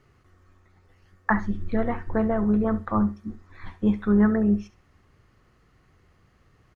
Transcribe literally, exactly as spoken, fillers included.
Asistió a la escuela William Ponty y estudió medicina.